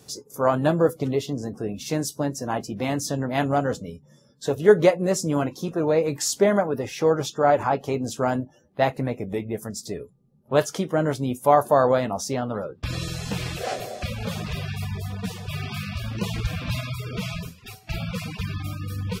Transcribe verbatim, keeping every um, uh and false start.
for a number of conditions, including shin splints and I T band syndrome and runner's knee. So if you're getting this and you want to keep it away, experiment with a shorter stride, high cadence run. That can make a big difference too. Let's keep runner's knee far, far away, and I'll see you on the road.